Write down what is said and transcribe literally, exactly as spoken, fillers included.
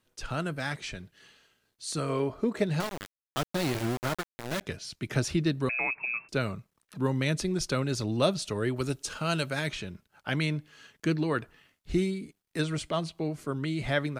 ton of action. So who can help? I'll tell you who, Robert Zemeckis, because he did Romancing the Stone. Romancing the Stone is a love story with a ton of action. I mean, good Lord, he is responsible for me having the